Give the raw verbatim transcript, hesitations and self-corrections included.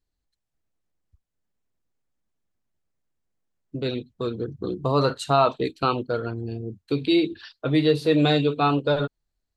बिल्कुल बिल्कुल, बहुत अच्छा आप एक काम कर रहे हैं, क्योंकि अभी जैसे मैं जो काम कर